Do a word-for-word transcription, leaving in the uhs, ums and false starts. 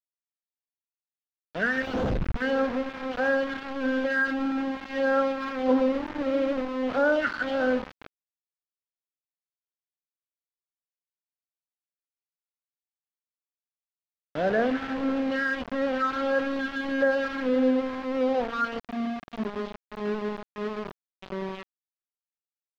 ألم نجعل له عينين